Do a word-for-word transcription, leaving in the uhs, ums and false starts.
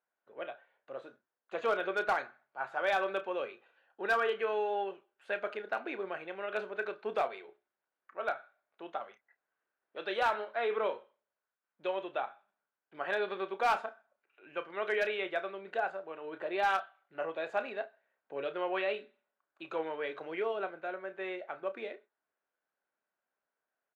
Bueno, pero, chachones, ¿dónde están? Para saber a dónde puedo ir. Una vez yo sepa quiénes están vivos, imaginémonos el caso hipotético, tú estás vivo. ¿Verdad? Tú estás vivo. Yo te llamo, hey, bro, ¿dónde tú estás? Imagínate dentro de tu casa. Lo primero que yo haría, ya estando en mi casa, bueno, ubicaría una ruta de salida, por donde me voy a ir. Y como, como yo, lamentablemente, ando a pie,